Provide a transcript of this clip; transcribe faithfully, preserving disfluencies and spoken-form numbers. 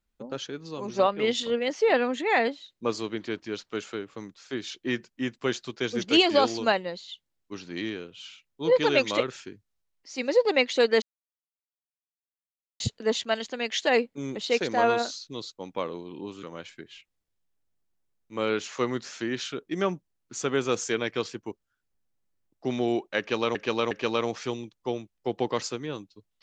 Está cheio de zombies. Os zombies venceram os gajos. Mas o vinte e oito dias depois foi, foi muito fixe. E, e depois tu tens os dias aquilo... ou semanas? Os dias. O Cillian Murphy. Sim, mas eu também gostei das, das semanas, também gostei. Hum, Achei sim, que estava... mas não se, não se compara. Os dias é mais fixe. Mas foi muito fixe. E mesmo saberes a cena, aqueles tipo... Como aquele era, aquele era, aquele era um filme com, com pouco orçamento.